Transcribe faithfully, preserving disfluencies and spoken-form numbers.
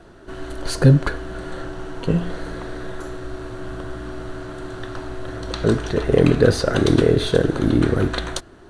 script. Okay, alt images animation event.